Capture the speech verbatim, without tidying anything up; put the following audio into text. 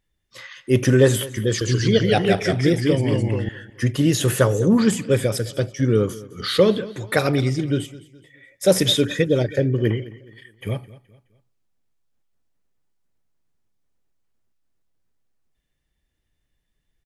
Et tu le laisses tu laisses surgir et après tu mets ton tu utilises ce fer rouge, si tu préfères, cette spatule, f chaude pour caraméliser le dessus. Ça, c'est le secret de la crème brûlée, tu vois?